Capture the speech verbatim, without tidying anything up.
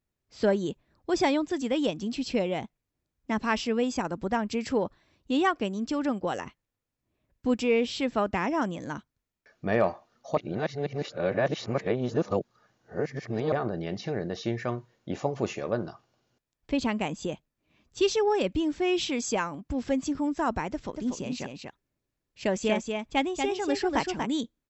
所以我想用自己的眼睛去确认，哪怕是微小的不当之处，也要给您纠正过来。不知是否打扰您了？没有，应该是什么而是那样的年轻人的心声，以丰富学问呢。非常感谢。其实我也并非是想不分青红皂白的否定先生。首先，假定先生的说法成立，